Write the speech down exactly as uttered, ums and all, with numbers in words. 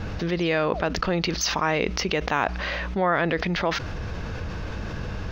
the video about the Cognitives Phi to get that more under control.